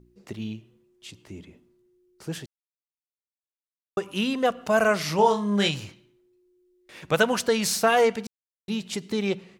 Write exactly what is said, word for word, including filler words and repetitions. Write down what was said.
три, четыре. Слышите? Имя пораженный. Потому что Исайя пятьдесят три, четыре